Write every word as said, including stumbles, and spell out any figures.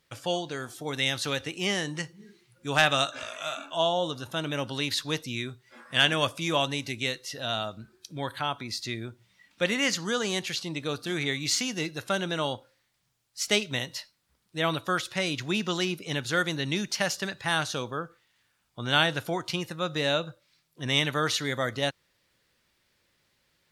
a folder for them. So at the end, you'll have a, a, all of the fundamental beliefs with you. And I know a few I'll need to get um, more copies to. But it is really interesting to go through here. You see the, the fundamental statement there on the first page. We believe in observing the New Testament Passover on the night of the fourteenth of Aviv and the anniversary of our death.